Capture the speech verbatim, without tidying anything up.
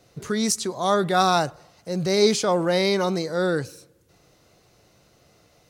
priests to our God, and they shall reign on the earth.